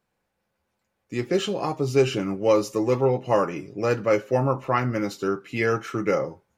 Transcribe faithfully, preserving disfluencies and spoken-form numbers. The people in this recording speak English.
The official opposition was the Liberal Party, led by former Prime Minister Pierre Trudeau.